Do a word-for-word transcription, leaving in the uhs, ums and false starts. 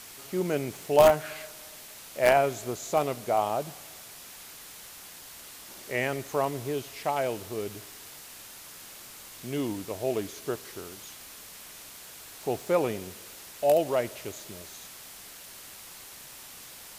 human flesh as the Son of God, and from his childhood knew the Holy Scriptures, fulfilling all righteousness